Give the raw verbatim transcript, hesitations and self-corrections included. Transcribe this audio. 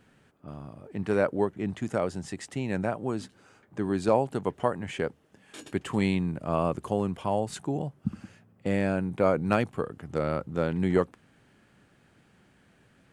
uh, into that work in two thousand sixteen, and that was the result of a partnership between uh, the Colin Powell School and uh, NYPIRG, the, the New York